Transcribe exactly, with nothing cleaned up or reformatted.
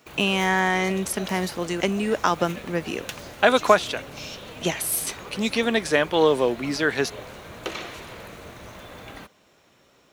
and sometimes we'll do a new album review. I have a question. Yes. Can you give an example of a Weezer history?